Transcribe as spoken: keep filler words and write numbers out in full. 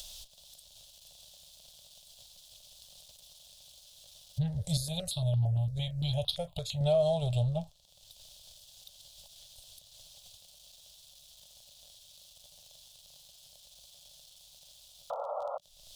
Hı, izledim sanırım onu. Bir, bir hatırlat bakayım, ne, ne oluyordu onda?